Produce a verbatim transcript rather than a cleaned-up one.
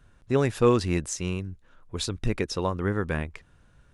The only foes he had seen were some pickets along the riverbank.